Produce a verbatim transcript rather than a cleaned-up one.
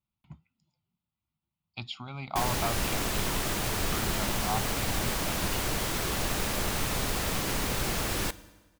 It's really all about the activity.